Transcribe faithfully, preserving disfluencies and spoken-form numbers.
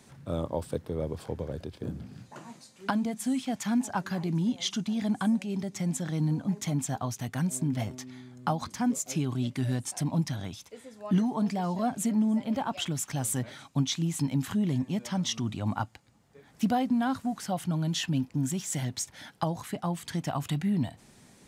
äh, auf Wettbewerbe vorbereitet werden. An der Zürcher Tanzakademie studieren angehende Tänzerinnen und Tänzer aus der ganzen Welt. Auch Tanztheorie gehört zum Unterricht. Lou und Laura sind nun in der Abschlussklasse und schließen im Frühling ihr Tanzstudium ab. Die beiden Nachwuchshoffnungen schminken sich selbst, auch für Auftritte auf der Bühne.